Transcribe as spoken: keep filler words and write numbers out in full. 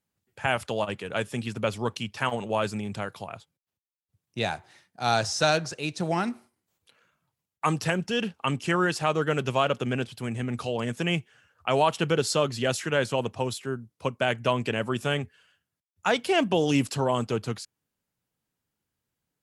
have to like it. I think he's the best rookie talent-wise in the entire class. Yeah. Uh, Suggs, eight to one. I'm tempted. I'm curious how they're going to divide up the minutes between him and Cole Anthony. I watched a bit of Suggs yesterday. I saw the poster, put back dunk and everything. I can't believe Toronto took